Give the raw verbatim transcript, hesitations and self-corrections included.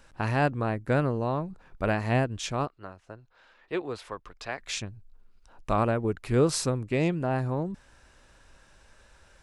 I had my gun along, but I hadn't shot nothing. It was for protection. Thought I would kill some game nigh home.